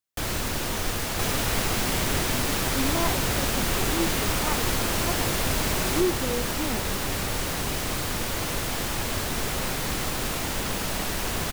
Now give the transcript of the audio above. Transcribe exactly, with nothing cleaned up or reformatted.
You gave him